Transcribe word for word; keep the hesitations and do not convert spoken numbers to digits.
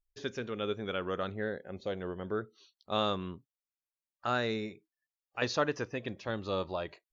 fits into another thing that I wrote on here. I'm starting to remember. Um, I I started to think in terms of like